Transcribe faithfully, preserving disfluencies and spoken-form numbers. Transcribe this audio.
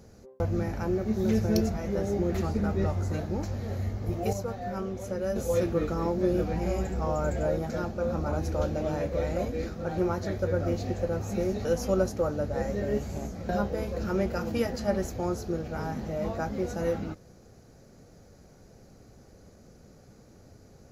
और मैं अन्नपूर्णा स्वयं सहायता समूह चौंतरा ब्लॉक से हूँ। इस वक्त हम सरस गुड़गांव में हैं और यहाँ पर हमारा स्टॉल लगाया गया है और हिमाचल उत्तर प्रदेश की तरफ से सोलह स्टॉल लगाए गए हैं। यहाँ पे हमें काफ़ी अच्छा रिस्पांस मिल रहा है, काफ़ी सारे